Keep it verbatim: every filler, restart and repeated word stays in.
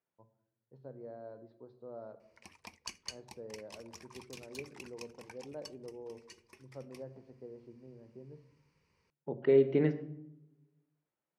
estaría dispuesto a, a, este, a discutir con alguien y luego perderla y luego mi familia que se quede sin mí, ¿me entiendes? Ok, tienes